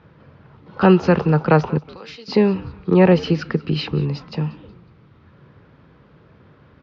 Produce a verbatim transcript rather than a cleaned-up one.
Концерт на Красной площади нероссийской письменности.